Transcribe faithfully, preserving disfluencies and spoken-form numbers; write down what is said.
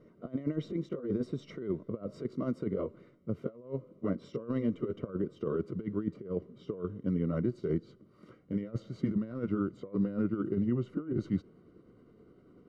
An interesting story, this is true. About six months ago, a fellow went storming into a Target store. It's a big retail store in the United States. And he asked to see the manager, saw the manager, and he was furious. He